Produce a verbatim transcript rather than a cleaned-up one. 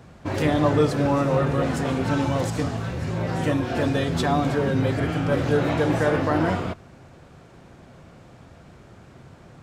Can a Liz Warren or Bernie Sanders, anyone else, can, can, can they challenge her and make it a competitive Democratic primary?